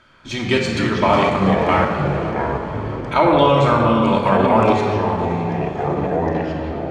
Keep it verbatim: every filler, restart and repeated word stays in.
Oxygen gets into your body from the environment. Our lungs are among our largest